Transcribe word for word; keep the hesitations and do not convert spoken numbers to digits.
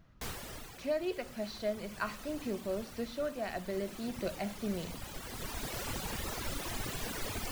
Clearly, the question is asking pupils to show their ability to estimate.